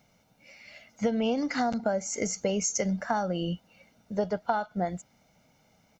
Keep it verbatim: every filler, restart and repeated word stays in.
The main campus is based in Cali, the department.